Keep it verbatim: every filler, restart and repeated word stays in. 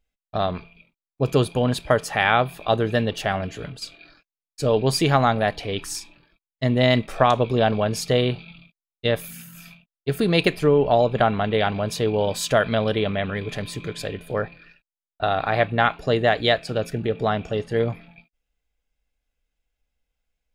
um, what those bonus parts have other than the challenge rooms. So we'll see how long that takes. And then probably on Wednesday, if if we make it through all of it on Monday, on Wednesday we'll start Melody of Memory, which I'm super excited for. Uh, I have not played that yet, so that's going to be a blind playthrough.